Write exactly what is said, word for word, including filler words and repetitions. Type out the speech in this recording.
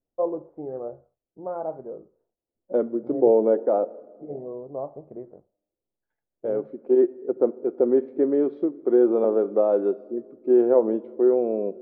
Solo de cinema. Maravilhoso. É muito bom, né, cara? Nossa, incrível. É, eu fiquei, eu, eu também fiquei meio surpresa, na verdade, assim, porque realmente foi um